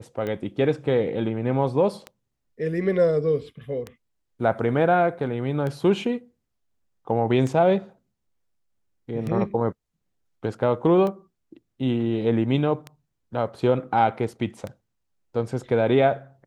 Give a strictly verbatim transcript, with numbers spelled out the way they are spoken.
espagueti. ¿Quieres que eliminemos dos? Elimina dos, por favor. La primera que elimino es sushi, como bien sabes, que no Ujú. come pescado crudo. Y elimino la opción A, que es pizza. Entonces quedaría